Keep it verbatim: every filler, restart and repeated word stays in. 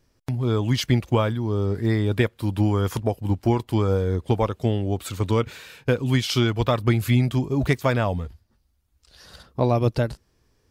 Uh, Luís Pinto Coelho uh, é adepto do uh, Futebol Clube do Porto, uh, colabora com o Observador. Uh, Luís, boa tarde, bem-vindo. O que é que te vai na alma? Olá, boa tarde.